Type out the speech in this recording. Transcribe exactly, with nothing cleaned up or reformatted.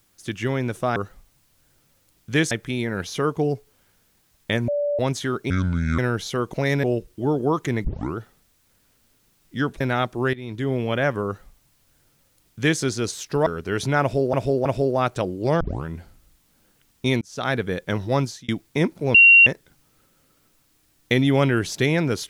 to join the fiber. This I P inner circle, and once you're in the inner circle, we're working together. You're operating, doing whatever. This is a structure. There's not a whole lot, a whole lot, a whole lot to learn inside of it. And once you implement it and you understand this,